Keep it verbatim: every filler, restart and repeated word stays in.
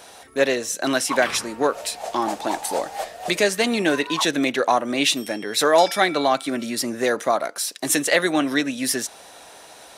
That is, unless you've actually worked on a plant floor. Because then you know that each of the major automation vendors are all trying to lock you into using their products, and since everyone really uses